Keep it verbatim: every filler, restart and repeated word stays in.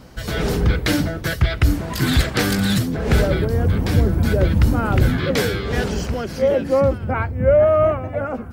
I just want to see that smile. I just want to see that.